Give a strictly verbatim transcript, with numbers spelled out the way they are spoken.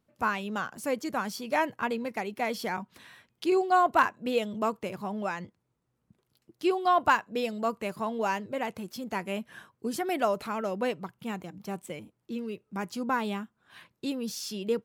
病嘛，所以这段时间阿玲要甲你介绍九五八名目地方圆。九五八名目地方圆要来提醒大家，为什么路头路尾目镜店遮济？因为目睭歹啊，因为视力